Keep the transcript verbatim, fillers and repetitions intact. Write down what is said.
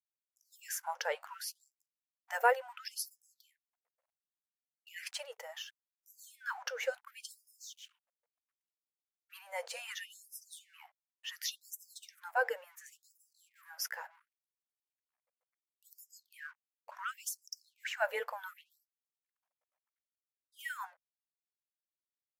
Ich smocza i królski dawali mu duże śniadanie. Ile chcieli też, nie nauczył się odpowiedzialności. Mieli nadzieję, że nic zimie, że trzeba znaleźć równowagę między zagadnieniami i obowiązkami. Pewnego dnia królowa Smoty ogłosiła wielką nowinę. Nie on,